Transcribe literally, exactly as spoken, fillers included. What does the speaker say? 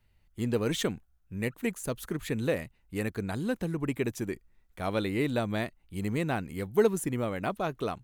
இந்த வருஷம் நெட்ஃபிளிக்ஸ் சப்ஸ்கிரிப்ஷன்ல எனக்கு நல்ல தள்ளுபடி கிடைச்சது. கவலையே இல்லாம இனிமே நான் எவ்வளவு சினிமா வேணா பாக்கலாம்.